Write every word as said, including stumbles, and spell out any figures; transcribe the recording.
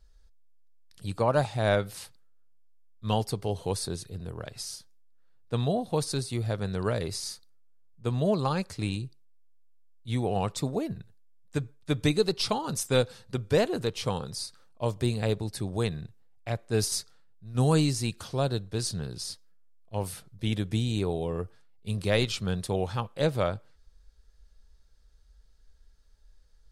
you got to have multiple horses in the race. The more horses you have in the race, the more likely you are to win. The the bigger the chance, the, the better the chance of being able to win at this noisy, cluttered business of B two B or engagement or however